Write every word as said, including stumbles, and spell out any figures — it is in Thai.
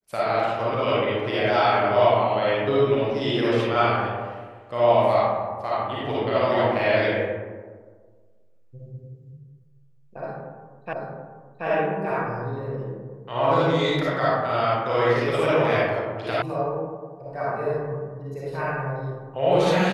สหรัฐคนระเบิดนิวเคลียร์ได้แล้วก็เอาไปตุ้มลงที่ฮิโรชิมาก็ฝั่งฝั่งญี่ปุ่นก็ต้องยอมแพ้เลยใครกำกับนี้อ๋อเรื่องนี้กำกับโดยคริสโตเฟอร์โนแลนครับเขากำกับเรื่อง Inception นะพี่โอ้ใช่